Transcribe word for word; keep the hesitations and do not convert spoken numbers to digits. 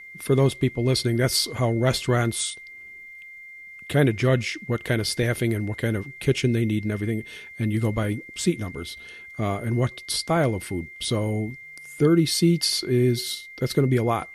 for those people listening, that's how restaurants kind of judge what kind of staffing and what kind of kitchen they need and everything. And you go by seat numbers uh, and what style of food. So thirty seats is, that's going to be a lot.